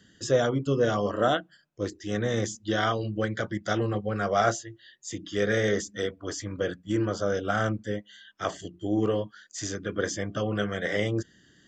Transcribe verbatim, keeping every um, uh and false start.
ese hábito de ahorrar, pues tienes ya un buen capital, una buena base. Si quieres, eh, pues invertir más adelante, a futuro, si se te presenta una emergencia.